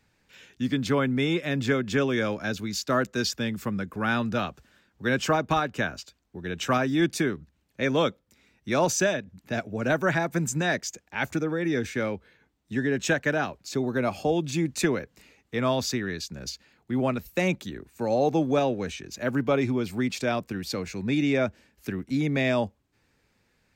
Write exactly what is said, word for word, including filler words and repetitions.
You can join me and Joe Giglio as we start this thing from the ground up. We're going to try podcast. We're going to try YouTube. Hey, look, y'all said that whatever happens next after the radio show, you're going to check it out. So we're going to hold you to it. In all seriousness, we want to thank you for all the well wishes, everybody who has reached out through social media, through email.